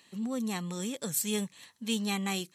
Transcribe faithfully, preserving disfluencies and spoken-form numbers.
mua nhà mới ở riêng vì nhà này